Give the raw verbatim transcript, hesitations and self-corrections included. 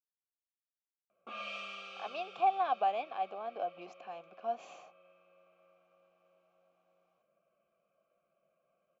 I mean can lah, but then I don't want to abuse time because